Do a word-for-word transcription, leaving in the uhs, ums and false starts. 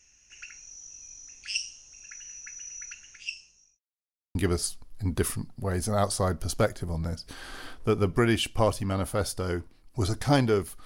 Give us, in different ways, an outside perspective on this, that the British Party Manifesto was a kind of